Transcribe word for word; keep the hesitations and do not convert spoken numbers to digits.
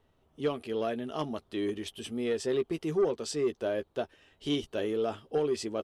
Jonkinlainen ammattiyhdistysmies eli piti huolta siitä, että hiihtäjillä olisivat